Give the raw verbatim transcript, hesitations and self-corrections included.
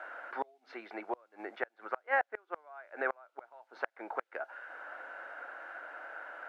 Brawn season he won, and then Jensen was like, yeah, it feels all right, and they were like, we're half a second quicker.